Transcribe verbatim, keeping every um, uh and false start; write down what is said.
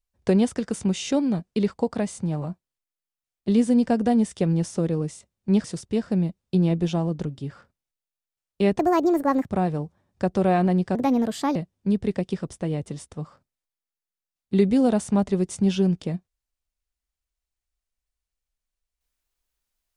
то несколько смущенно и легко краснела. Лиза никогда ни с кем не ссорилась, не с успехами и не обижала других. И это было одним из главных правил, которые она никогда не нарушала ни при каких обстоятельствах. Любила рассматривать снежинки.